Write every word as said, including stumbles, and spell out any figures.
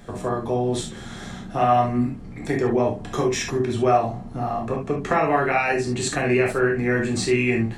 For our goals. Um, I think they're a well-coached group as well. Uh, but, but proud of our guys and just kind of the effort and the urgency and